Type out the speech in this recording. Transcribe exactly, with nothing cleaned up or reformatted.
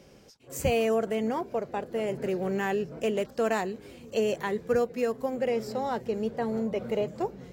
Se ordenó por parte del Tribunal Electoral eh, al propio Congreso a que emita un decreto